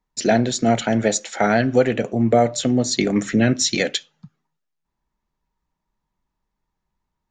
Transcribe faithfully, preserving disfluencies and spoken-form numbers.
des Landes Nordrhein-Westfalen wurde der Umbau zum Museum finanziert.